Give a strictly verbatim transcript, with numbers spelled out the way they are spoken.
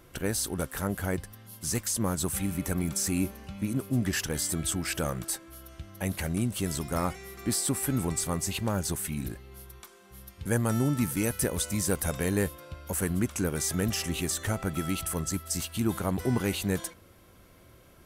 Stress oder Krankheit sechsmal so viel Vitamin C wie in ungestresstem Zustand. Ein Kaninchen sogar bis zu fünfundzwanzig Mal so viel. Wenn man nun die Werte aus dieser Tabelle auf ein mittleres menschliches Körpergewicht von siebzig Kilogramm umrechnet,